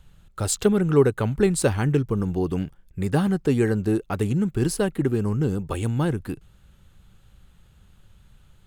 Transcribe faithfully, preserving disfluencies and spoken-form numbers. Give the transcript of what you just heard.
கஸ்டமருங்களோட கம்ப்ளைண்ட்ஸ handle பண்ணும்போதும் நிதானத்த இழந்து அத இன்னும் பெருசாக்கிடுவேனோன்னு பயமா இருக்கு.